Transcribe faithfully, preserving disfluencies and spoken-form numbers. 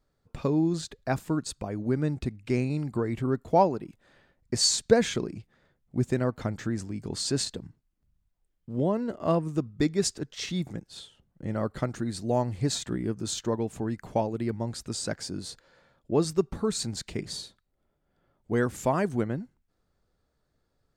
opposed efforts by women to gain greater equality, especially within our country's legal system. One of the biggest achievements in our country's long history of the struggle for equality amongst the sexes was the Persons case, where five women